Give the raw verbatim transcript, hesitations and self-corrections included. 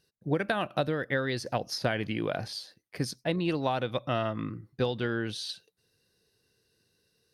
What about other areas outside of the U S? Because I meet a lot of um, builders